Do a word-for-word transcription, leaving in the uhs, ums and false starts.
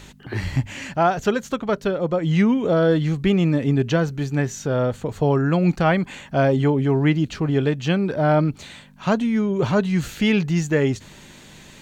uh, so let's talk about uh, about you. Uh, you've been in in the jazz business uh, for for a long time. Uh, you're you're really truly a legend. Um, how do you how do you feel these days?